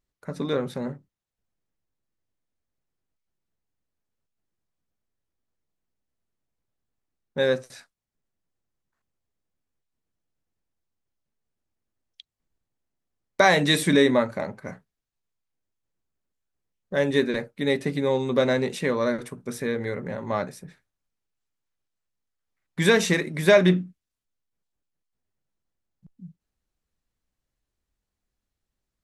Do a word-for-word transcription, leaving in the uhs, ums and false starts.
Katılıyorum sana. Evet. Bence Süleyman kanka. Bence de. Güney Tekinoğlu'nu ben hani şey olarak çok da sevmiyorum yani maalesef. Güzel şey, güzel bir.